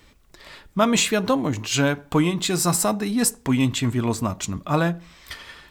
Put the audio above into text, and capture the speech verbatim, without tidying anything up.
Mamy świadomość, że pojęcie zasady jest pojęciem wieloznacznym, ale